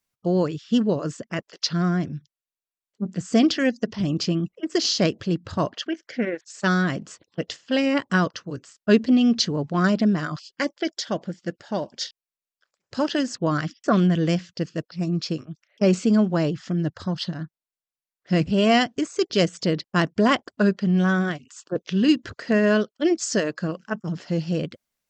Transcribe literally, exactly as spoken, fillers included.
boy he was at the time. At the centre of the painting is a shapely pot with curved sides that flare outwards, opening to a wider mouth at the top of the pot. Potter's wife is on the left of the painting, facing away from the potter. Her hair is suggested by black open lines that loop, curl and circle above her head.